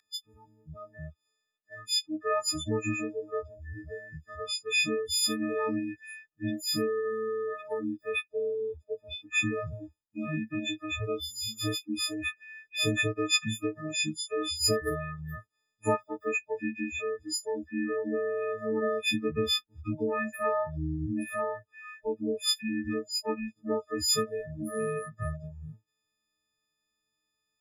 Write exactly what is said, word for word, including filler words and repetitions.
Trzecia też mi zaprosić też zadanie. Warto też powiedzieć, że wystąpimy laureaci też Dugońka, Michał Podłowski, więc stoi na tej scenie.